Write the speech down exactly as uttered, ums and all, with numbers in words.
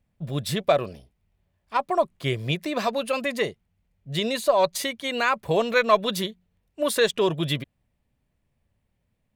ବୁଝିପାରୁନି, ଆପଣ କେମିତି ଭାବୁଚନ୍ତି ଯେ ଜିନିଷ ଅଛି କି ନା ଫୋନ୍‌ରେ ନ ବୁଝି ମୁଁ ସେ ଷ୍ଟୋରକୁ ଯିବି?